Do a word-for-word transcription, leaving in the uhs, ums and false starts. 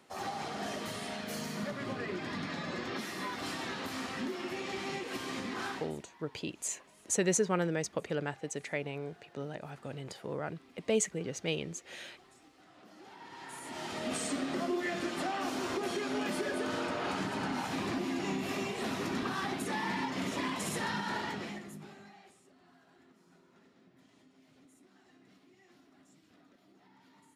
Called repeats. So this is one of the most popular methods of training. People are like, oh, I've got an interval run. It basically just means